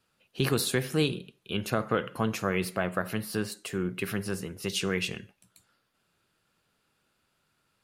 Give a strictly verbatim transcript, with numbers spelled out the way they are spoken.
He could swiftly interpret contraries by references to differences in situation.